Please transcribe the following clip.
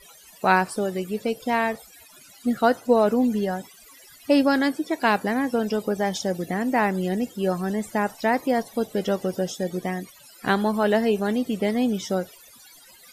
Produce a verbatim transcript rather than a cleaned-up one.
با افسردگی فکر کرد میخواد بارون بیاد. حیواناتی که قبلا از آنجا گذشته بودند در میان گیاهان سبز ردی از خود به جا گذاشته بودند، اما حالا حیوانی دیده نمیشد.